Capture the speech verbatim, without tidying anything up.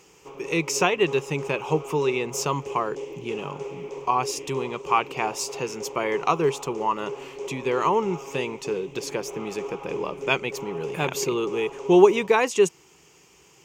excited to think that hopefully in some part, you know, us doing a podcast has inspired others to want to do their own thing to discuss the music that they love. That makes me really happy. Absolutely. Well, what you guys just